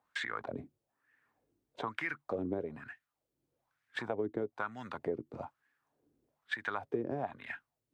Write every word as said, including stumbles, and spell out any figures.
asioitani. Se on kirkkaan värinen. Sitä voi käyttää monta kertaa. Siitä lähtee ääniä.